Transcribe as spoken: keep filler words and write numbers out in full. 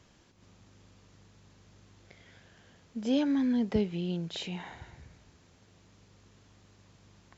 демоны да винчи